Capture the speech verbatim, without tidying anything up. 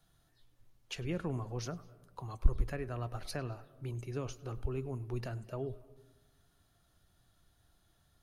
Xavier Romagosa, com a propietari de la parcel·la vint-i-dos del polígon vuitanta-u.